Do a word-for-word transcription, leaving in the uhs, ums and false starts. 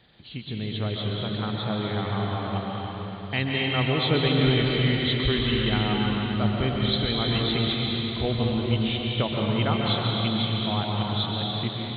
Keeping these races, I can't tell you how hard I've done. And then I've also been doing a few just cruisy, um, I've been just doing like these things, call them the Mitch Docker meetups, in like, like a select